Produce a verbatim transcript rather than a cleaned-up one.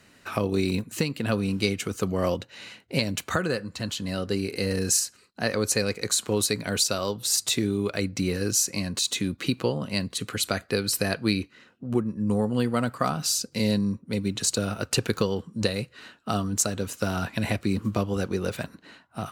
how we think and how we engage with the world. And part of that intentionality is, I would say, like exposing ourselves to ideas and to people and to perspectives that we wouldn't normally run across in maybe just a, a typical day um, inside of the kind of happy bubble that we live in. Uh,